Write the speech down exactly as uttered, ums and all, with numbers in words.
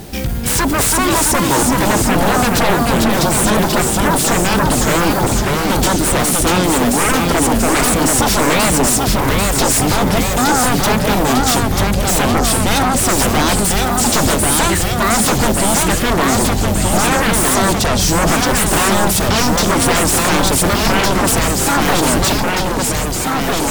Se você recebeu pela família de alguém dizendo que é funcionário do banco, pedindo sua senha e outras informações sigilosas, desligue imediatamente. Só confirme seus dados se tiver certeza com quem está falando. Não aceite ajuda de estranhos, tente usar os caixas mecânicos,